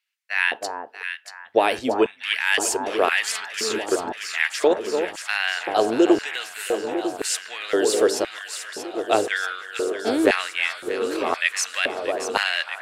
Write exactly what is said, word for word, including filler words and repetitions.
that, that why he wouldn't be as surprised with the Supernatural. Uh, a little bit of uh, spoilers for some other Valiant comics, but uh,